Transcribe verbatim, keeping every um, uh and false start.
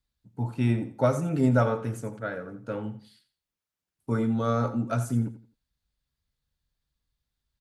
porque quase ninguém dava atenção para ela. Então, foi uma, um, assim,